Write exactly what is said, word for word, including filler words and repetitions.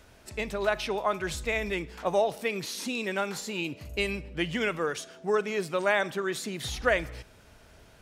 intellectual understanding of all things seen and unseen in the universe. Worthy is the Lamb to receive strength.